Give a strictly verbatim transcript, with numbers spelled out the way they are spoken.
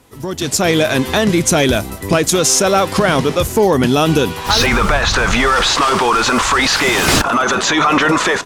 Roger Taylor and Andy Taylor played to a sellout crowd at the Forum in London. See the best of Europe's snowboarders and free skiers and over two hundred fifty